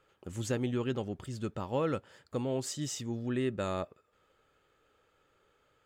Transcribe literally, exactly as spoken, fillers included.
vous améliorer dans vos prises de parole, comment aussi, si vous voulez, bah,